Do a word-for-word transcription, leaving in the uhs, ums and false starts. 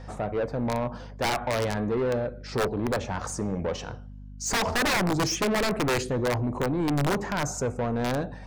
موفقیت ما در آینده شغلی و شخصیمون باشن. ساختار آموزشی ما هم که بهش نگاه میکنیم متاسفانه